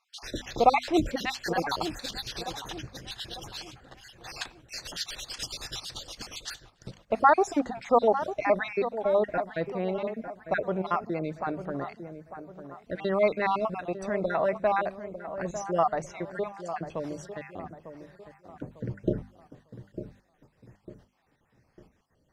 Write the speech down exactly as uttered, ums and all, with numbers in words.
But I can predict if I was in control of every quote of my painting, that would not be any fun for me. I mean, right now that it turned out like that, I just love, I see real potential in this painting.